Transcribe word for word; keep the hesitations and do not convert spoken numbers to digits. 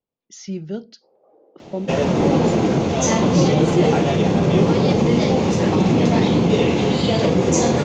Sie wird vom